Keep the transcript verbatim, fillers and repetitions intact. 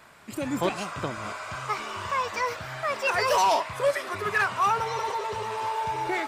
来たんですか。あ、来たんだ。隊長、隊長、送信こっち向けな。あらららららら。